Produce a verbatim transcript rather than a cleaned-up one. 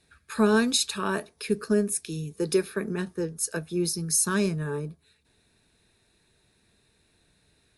Pronge taught Kuklinski the different methods of using cyanide.